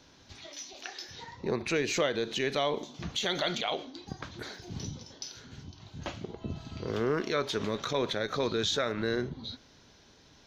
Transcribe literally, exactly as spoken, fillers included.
用最帅的绝招香港脚。嗯，要怎么扣才扣得上呢？